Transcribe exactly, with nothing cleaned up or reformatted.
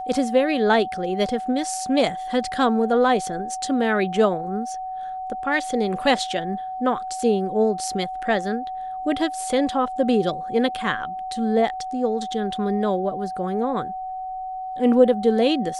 It is very likely that if Miss Smith had come with a license to marry Jones, the parson in question, not seeing old Smith present, would have sent off the beadle in a cab to let the old gentleman know what was going on, and would have delayed the